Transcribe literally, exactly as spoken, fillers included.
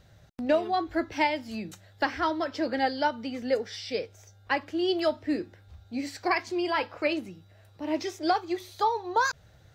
No yeah. one prepares you for how much you're gonna love these little shits. I clean your poop. You scratch me like crazy, but I just love you so much.